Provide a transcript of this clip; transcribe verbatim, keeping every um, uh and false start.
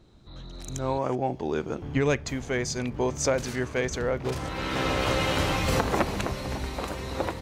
No, I won't believe it. You're like Two-Face and both sides of your face are ugly.